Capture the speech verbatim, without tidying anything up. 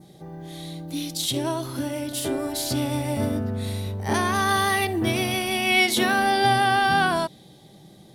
你就会出现，爱你就